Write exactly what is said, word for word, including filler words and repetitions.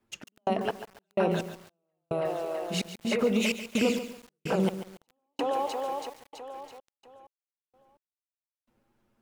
že když